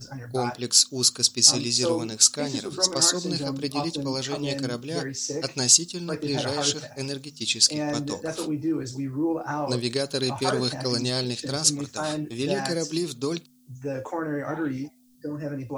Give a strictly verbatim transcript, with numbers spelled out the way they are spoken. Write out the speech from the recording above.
Комплекс узкоспециализированных сканеров, способных определить положение корабля относительно ближайших энергетических потоков. Навигаторы первых колониальных транспортов вели корабли вдоль